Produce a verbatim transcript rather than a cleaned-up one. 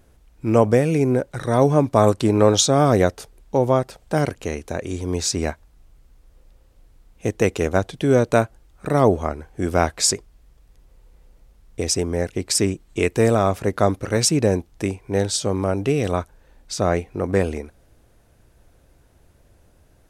Nobelin rauhanpalkinnon saajat ovat tärkeitä ihmisiä. He tekevät työtä rauhan hyväksi. Esimerkiksi Etelä-Afrikan presidentti Nelson Mandela sai Nobelin.